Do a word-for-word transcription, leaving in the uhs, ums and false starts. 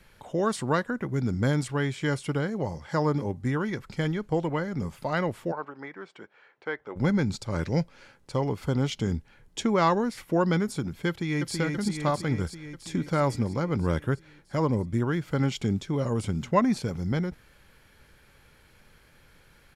Course record to win the men's race yesterday, while Helen Obiri of Kenya pulled away in the final four hundred meters to take the women's title. Tola finished in two hours, four minutes, and fifty-eight seconds, topping the two thousand eleven record. Helen Obiri finished in two hours and twenty-seven minutes.